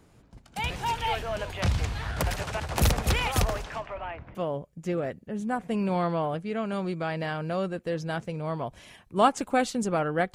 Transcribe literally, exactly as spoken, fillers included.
Destroyed all objectives. Bravo is compromised. Do it. There's nothing normal. If you don't know me by now, know that there's nothing normal. Lots of questions about erectile